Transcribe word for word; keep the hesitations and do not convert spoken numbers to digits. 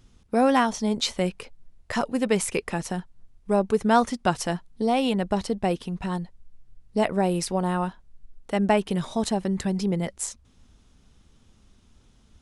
Roll out an inch thick, cut with a biscuit cutter, rub with melted butter, lay in a buttered baking pan. Let raise one hour, then bake in a hot oven twenty minutes.